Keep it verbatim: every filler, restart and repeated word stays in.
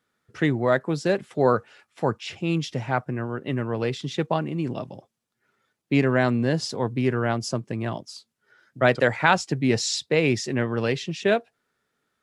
prerequisite for for change to happen in a, in a relationship on any level, be it around this or be it around something else, right? There has to be a space in a relationship